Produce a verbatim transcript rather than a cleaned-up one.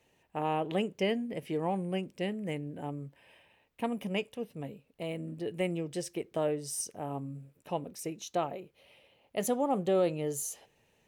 Uh, LinkedIn, if you're on LinkedIn, then um, come and connect with me, and then you'll just get those um, comics each day. And so what I'm doing is